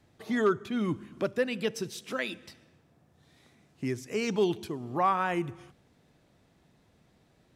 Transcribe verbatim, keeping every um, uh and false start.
here too, but then he gets it straight. He is able to ride